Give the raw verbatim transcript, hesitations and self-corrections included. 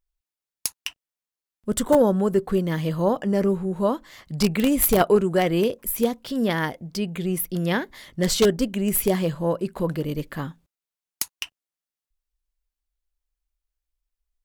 Utuko wa mũthĩ kwĩna heho na rũhuho, degrees cia ũrugarĩ cia kinya degrees inya, nacio degrees cia heho ikongerereka.